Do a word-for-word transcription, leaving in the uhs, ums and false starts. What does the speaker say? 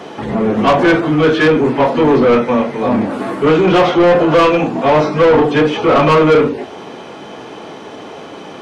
Атбек күнге чейин урпактуу болсо айтмакчымын. Өзүм жакшы көргөн кулдарымдын арасында жетиштүү амал берип